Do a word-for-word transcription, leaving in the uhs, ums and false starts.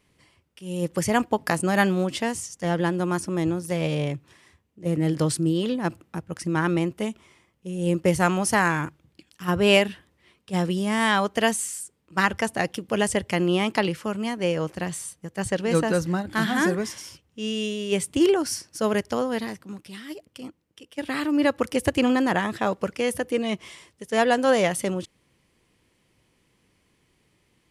que pues eran pocas, no eran muchas. Estoy hablando más o menos de, de en el dos mil a, aproximadamente. Eh, empezamos a, a ver que había otras marcas aquí por la cercanía en California de otras, de otras cervezas. De otras marcas, ajá, cervezas. Y estilos, sobre todo, era como que, ay, qué, qué, qué raro, mira, ¿por qué esta tiene una naranja? ¿O por qué esta tiene...? Te estoy hablando de hace mucho.